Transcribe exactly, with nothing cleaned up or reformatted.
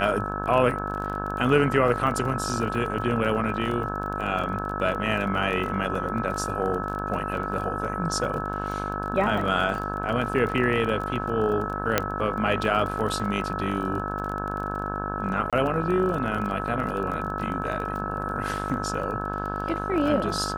uh, all the, I'm living through all the consequences of, do, of doing what I want to do. Um, but man, am I am I living? That's the whole point of the whole thing. So yeah, I'm, uh, I went through a period of people or of my job forcing me to do not what I want to do, and I'm like, I don't really want to do that anymore. So good for you. I'm just